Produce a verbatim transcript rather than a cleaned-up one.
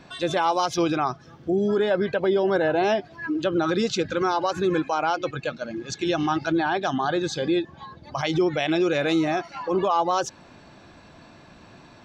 जैसे आवास योजना, पूरे अभी टपैयों में रह रहे हैं, जब नगरीय क्षेत्र में आवास नहीं मिल पा रहा तो फिर क्या करेंगे। इसके लिए हम मांग करने आए कि हमारे जो शहरी भाई जो बहनें जो रह रही हैं उनको आवास